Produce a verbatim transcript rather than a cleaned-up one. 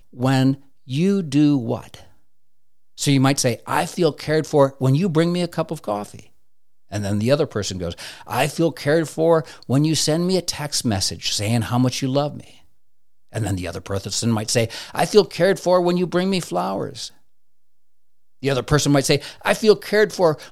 when you do what? So you might say, I feel cared for when you bring me a cup of coffee. And then the other person goes, I feel cared for when you send me a text message saying how much you love me. And then the other person might say, I feel cared for when you bring me flowers. The other person might say, I feel cared for